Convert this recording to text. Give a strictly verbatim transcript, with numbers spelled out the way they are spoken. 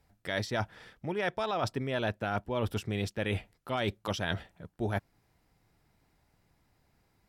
Ja mulla jäi palavasti mieleen tämä puolustusministeri Kaikkosen puhe